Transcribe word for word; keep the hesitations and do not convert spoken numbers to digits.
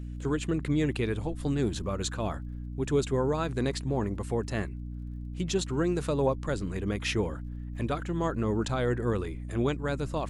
to Richmond communicated hopeful news about his car, which was to arrive the next morning before ten. He'd just ring the fellow up presently to make sure, and Doctor Martineau retired early and went rather thoughtfully